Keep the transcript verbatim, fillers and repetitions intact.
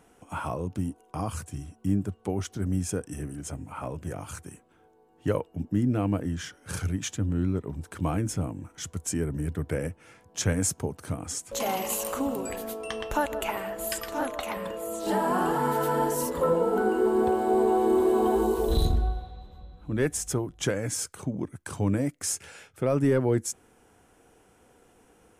halbe acht in der Postremise, jeweils am halbe acht. Ja, und mein Name ist Christian Müller und gemeinsam spazieren wir durch den Jazz-Podcast. Jazzkur Podcast, Podcast, Jazzkur. Und jetzt so Jazzkur Connex. Für all die, die jetzt